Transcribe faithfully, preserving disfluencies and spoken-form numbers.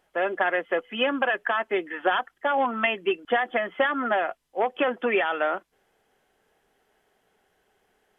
în care să fie îmbrăcat exact ca un medic, ceea ce înseamnă o cheltuială,